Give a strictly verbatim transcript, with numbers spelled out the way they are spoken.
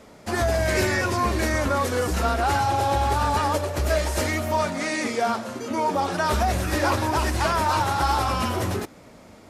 Ilumina o meu sarau, tem sinfonia numa travessia musical.